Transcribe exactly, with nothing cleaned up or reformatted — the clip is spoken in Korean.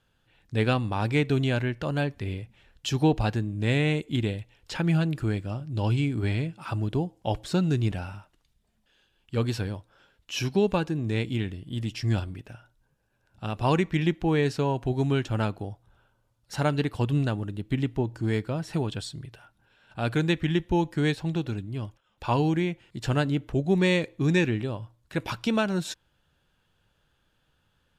내가 마게도니아를 떠날 때에 주고받은 내 일에 참여한 교회가 너희 외에 아무도 없었느니라. 여기서요, 주고받은 내 일, 일이 중요합니다. 아, 바울이 빌립보에서 복음을 전하고 사람들이 거듭남으로 이제 빌립보 교회가 세워졌습니다. 아, 그런데 빌립보 교회 성도들은요, 바울이 전한 이 복음의 은혜를요, 그냥 받기만 하는 수...